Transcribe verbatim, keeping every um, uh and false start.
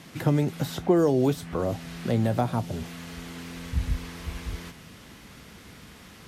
Becoming a squirrel whisperer may never happen.